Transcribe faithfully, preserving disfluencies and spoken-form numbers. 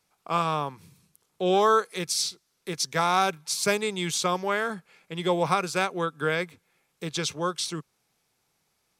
Um, or it's it's God sending you somewhere, and you go, well, how does that work, Greg? It just works through